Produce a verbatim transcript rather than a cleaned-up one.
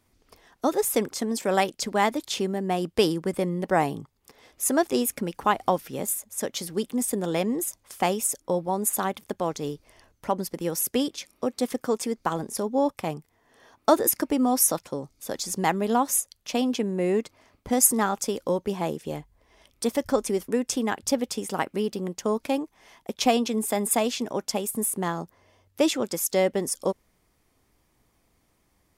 Other symptoms relate to where the tumour may be within the brain. Some of these can be quite obvious, such as weakness in the limbs, face or one side of the body, problems with your speech or difficulty with balance or walking. Others could be more subtle, such as memory loss, change in mood, personality or behaviour, difficulty with routine activities like reading and talking, a change in sensation or taste and smell, visual disturbance or